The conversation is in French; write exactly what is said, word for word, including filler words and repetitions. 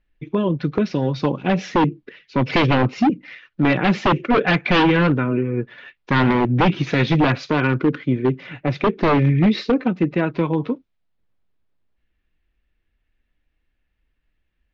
Des fois, en tout cas, sont, sont assez, sont très gentils, mais assez peu accueillants dans le, dans le, dès qu'il s'agit de la sphère un peu privée. Est-ce que tu as vu ça quand tu étais à Toronto?